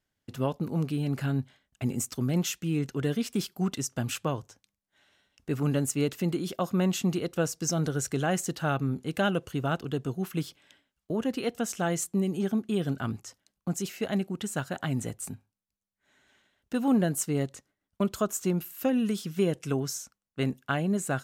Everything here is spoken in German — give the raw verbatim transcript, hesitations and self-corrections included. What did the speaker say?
mit Worten umgehen kann, ein Instrument spielt oder richtig gut ist beim Sport. Bewundernswert finde ich auch Menschen, die etwas Besonderes geleistet haben, egal ob privat oder beruflich, oder die etwas leisten in ihrem Ehrenamt und sich für eine gute Sache einsetzen. Bewundernswert und trotzdem völlig wertlos, wenn eine Sache